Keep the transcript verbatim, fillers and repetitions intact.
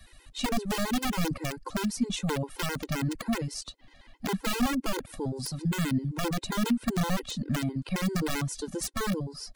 She was riding at anchor close inshore farther down the coast, and four boatfuls of men were returning from the merchantman carrying the last of the spoils.